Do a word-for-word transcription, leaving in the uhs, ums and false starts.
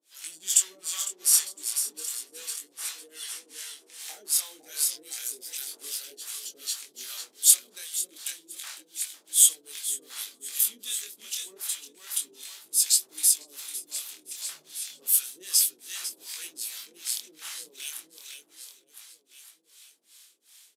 Something that you would do so many years. If you did as much work to work to sixty-three, sixty-four, but for this, for this, crazy, crazy,